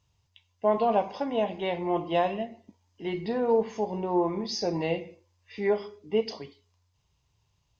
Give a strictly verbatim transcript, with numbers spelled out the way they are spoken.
Pendant la Première Guerre mondiale, les deux hauts-fourneaux mussonnais furent détruits.